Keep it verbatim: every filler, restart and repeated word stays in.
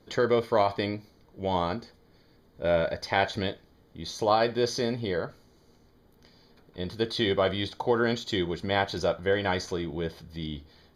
turbo frothing wand uh, attachment. You slide this in here into the tube. I've used quarter inch tube, which matches up very nicely with the